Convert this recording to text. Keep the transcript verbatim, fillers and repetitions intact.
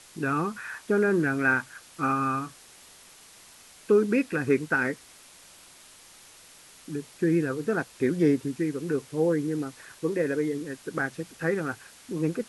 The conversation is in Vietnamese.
Đó, cho nên rằng là uh, tôi biết là hiện tại được truy là tức là kiểu gì thì truy vẫn được thôi, nhưng mà vấn đề là bây giờ bà sẽ thấy rằng là những cái